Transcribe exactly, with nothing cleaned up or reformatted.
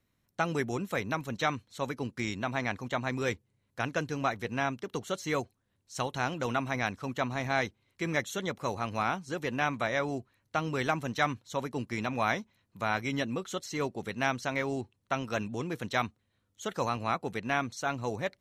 tăng mười bốn phẩy năm phần trăm so với cùng kỳ năm hai nghìn không trăm hai mươi. Cán cân thương mại Việt Nam tiếp tục xuất siêu. sáu tháng đầu năm hai nghìn không trăm hai mươi hai, kim ngạch xuất nhập khẩu hàng hóa giữa Việt Nam và e u tăng mười lăm phần trăm so với cùng kỳ năm ngoái và ghi nhận mức xuất siêu của Việt Nam sang e u tăng gần bốn mươi phần trăm. Xuất khẩu hàng hóa của Việt Nam sang hầu hết